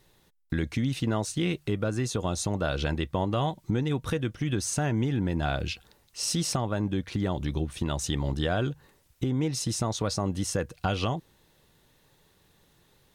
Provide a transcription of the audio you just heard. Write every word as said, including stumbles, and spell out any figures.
Le Q I financier est basé sur un sondage indépendant mené auprès de plus de cinq mille ménages, six cent vingt-deux clients du groupe financier mondial et mille six cent soixante-dix-sept agents